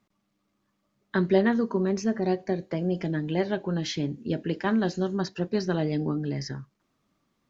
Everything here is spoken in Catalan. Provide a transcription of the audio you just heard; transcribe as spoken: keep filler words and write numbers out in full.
Emplena documents de caràcter tècnic en anglès reconeixent i aplicant les normes pròpies de la llengua anglesa.